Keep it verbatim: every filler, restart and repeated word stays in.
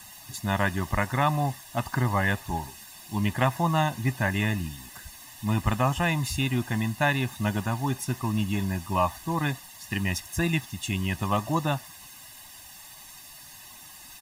на радиопрограмму «Открывая Тору». У микрофона Виталий Алиик. Мы продолжаем серию комментариев на годовой цикл недельных глав Торы, стремясь к цели в течение этого года